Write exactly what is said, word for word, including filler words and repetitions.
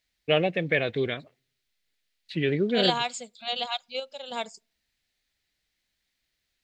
la temperatura. Si yo digo que Relajarse, relajarse, yo digo que relajarse.